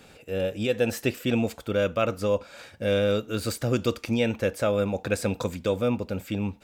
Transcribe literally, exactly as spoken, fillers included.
jeden z tych filmów, które bardzo zostały dotknięte całym okresem covidowym, bo ten film